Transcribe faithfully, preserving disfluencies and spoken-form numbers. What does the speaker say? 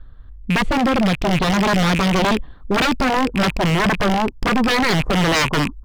December மற்றும் ஜனவரி மாதங்களில் உரைப்பனி மற்றும் மூடுபனி பொதுவான அம்சங்களாகும்.